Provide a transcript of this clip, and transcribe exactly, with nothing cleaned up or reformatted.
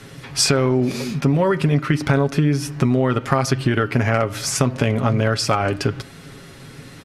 So the more we can increase penalties, the more the prosecutor can have something on their side to